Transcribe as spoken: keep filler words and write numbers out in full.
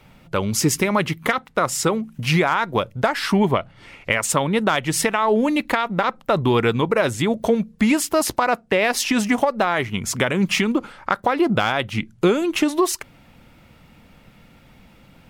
Então, um sistema de captação de água da chuva. Essa unidade será a única adaptadora no Brasil com pistas para testes de rodagens, garantindo a qualidade antes dos